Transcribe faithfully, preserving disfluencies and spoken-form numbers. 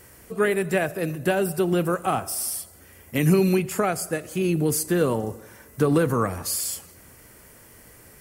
great a death and does deliver us, in whom we trust that he will still deliver us.